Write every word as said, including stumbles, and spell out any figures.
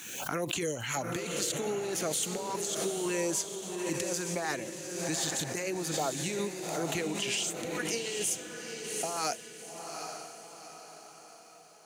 I don't care how big the school is, how small the school is. It doesn't matter. This is today was about you. I don't care what your sport is. Uh,